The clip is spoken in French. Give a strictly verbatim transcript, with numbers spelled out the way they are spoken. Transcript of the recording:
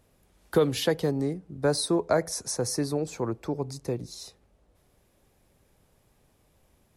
Comme chaque année, Basso axe sa saison sur le Tour d'Italie.